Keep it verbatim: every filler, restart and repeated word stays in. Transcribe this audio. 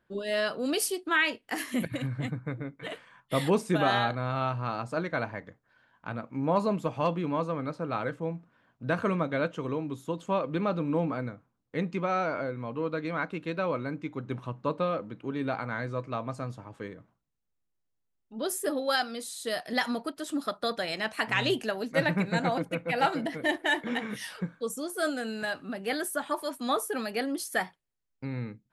و... ومشيت معي. طب بصي بقى، ف انا هسألك على حاجة. انا معظم صحابي ومعظم الناس اللي عارفهم دخلوا مجالات شغلهم بالصدفة بما ضمنهم انا. انت بقى الموضوع ده جه معاكي كده، ولا انت كنت مخططة بتقولي لا انا عايزة اطلع مثلا صحفية؟ بص، هو مش، لا ما كنتش مخططة، يعني اضحك مم. عليك لو قلت لك ان انا قلت الكلام ده. خصوصا ان مجال الصحافة في مصر مجال مش سهل.